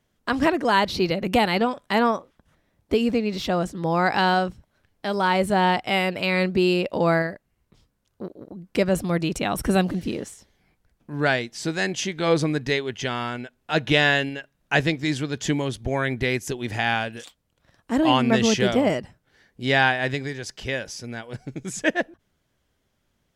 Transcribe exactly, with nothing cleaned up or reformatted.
I'm kind of glad she did. Again, I don't, I don't, they either need to show us more of Eliza and Aaron B or give us more details because I'm confused. Right. So then she goes on the date with John. Again, I think these were the two most boring dates that we've had I don't on even remember this what show. They did. Yeah, I think they just kiss and that was it.